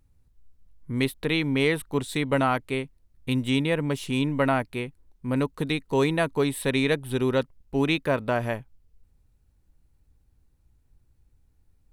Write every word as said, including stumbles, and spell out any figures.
ਮਿਸਤਰੀ ਮੇਜ਼ ਕੁਰਸੀ ਬਣਾ ਕੇ, ਇੰਜੀਨੀਅਰ ਮਸ਼ੀਨ ਬਣਾ ਕੇ ਮਨੁੱਖ ਦੀ ਕੋਈ ਨਾ ਕੋਈ ਸਰੀਰਕ ਜ਼ਰੂਰਤ ਪੂਰੀ ਕਰਦਾ ਹੈ.